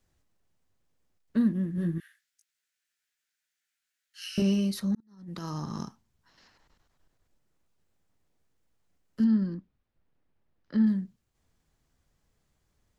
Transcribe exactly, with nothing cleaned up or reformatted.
うんうんうん。へえ、そうなんだ。うん、うん、